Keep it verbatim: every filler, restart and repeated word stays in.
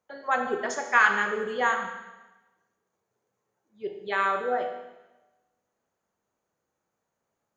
เป็นวันหยุดราชการนะรู้หรือยังหยุดยาวด้วย